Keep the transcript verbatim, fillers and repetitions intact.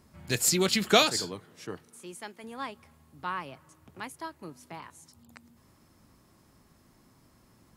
Let's see what you've got. Take a look. Sure. See something you like, buy it. My stock moves fast.